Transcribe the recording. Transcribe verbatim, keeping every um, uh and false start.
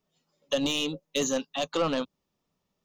The name is an acronym.